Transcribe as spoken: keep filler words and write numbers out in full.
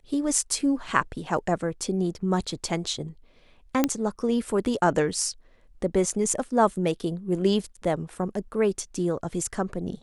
He was too happy, however, to need much attention, and luckily for the others, the business of love-making relieved them from a great deal of his company.